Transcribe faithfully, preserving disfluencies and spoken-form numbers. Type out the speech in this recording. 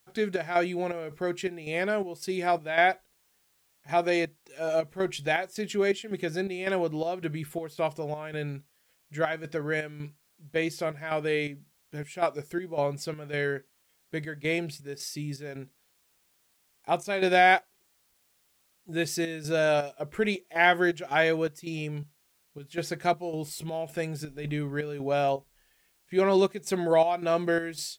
to how you want to approach Indiana. We'll see how that, how they uh, approach that situation, because Indiana would love to be forced off the line and drive at the rim based on how they have shot the three ball in some of their bigger games this season. Outside of that, this is a, a pretty average Iowa team with just a couple small things that they do really well. If you want to look at some raw numbers,